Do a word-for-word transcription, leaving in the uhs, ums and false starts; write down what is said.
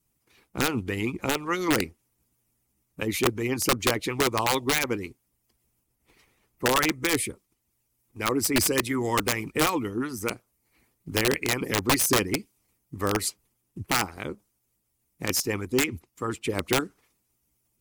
and being unruly. They should be in subjection with all gravity. For a bishop, notice he said you ordain elders there in every city, verse five. That's Timothy, first chapter,